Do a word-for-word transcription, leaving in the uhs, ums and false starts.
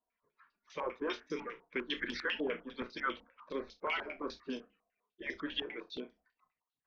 Соответственно, таким решением не достигнут транспарентности и эффективности.